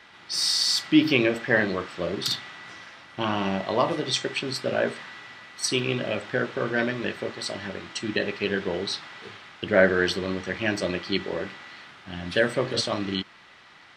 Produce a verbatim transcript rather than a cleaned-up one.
Speaking of pairing workflows, uh, a lot of the descriptions that I've seen of pair programming, they focus on having two dedicated roles. The driver is the one with their hands on the keyboard, and they're focused on the